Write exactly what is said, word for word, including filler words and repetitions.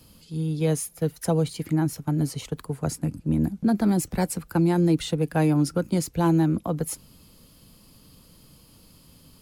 i jest w całości finansowany ze środków własnych gminy. Natomiast prace w Kamiannej przebiegają zgodnie z planem. Obecnie